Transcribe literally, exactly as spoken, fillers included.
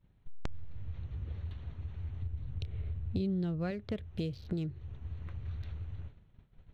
инна вальтер песни